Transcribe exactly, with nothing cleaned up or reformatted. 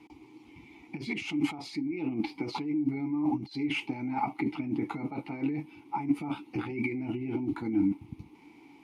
Es ist schon faszinierend, dass Regenwürmer und Seesterne abgetrennte Körperteile einfach regenerieren können.